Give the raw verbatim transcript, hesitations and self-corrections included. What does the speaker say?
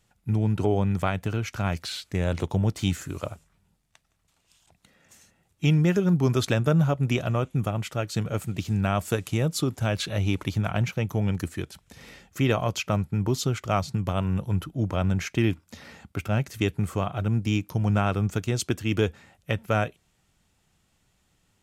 Nun drohen weitere Streiks der Lokomotivführer. In mehreren Bundesländern haben die erneuten Warnstreiks im öffentlichen Nahverkehr zu teils erheblichen Einschränkungen geführt. Vielerorts standen Busse, Straßenbahnen und U-Bahnen still. Bestreikt werden vor allem die kommunalen Verkehrsbetriebe, etwa